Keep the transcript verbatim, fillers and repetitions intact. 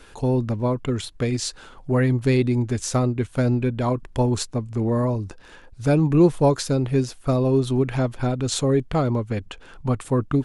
called the outer space were invading the sun-defended outpost of the world. Then Blue Fox and his fellows would have had a sorry time of it, but for two